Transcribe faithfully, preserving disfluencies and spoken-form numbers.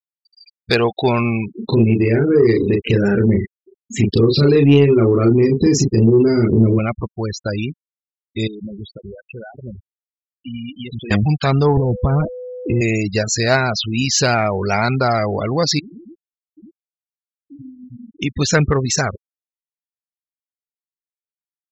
Pero con... Con idea de, de quedarme. Si todo sale bien laboralmente, si tengo una, una buena propuesta ahí, eh, me gustaría quedarme. Y, y estoy apuntando a Europa, eh, ya sea Suiza, Holanda o algo así, y pues a improvisar.